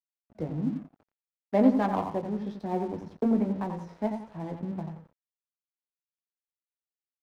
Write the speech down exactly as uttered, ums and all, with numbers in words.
Denn wenn ich dann aus der Dusche steige, muss ich unbedingt alles festhalten, was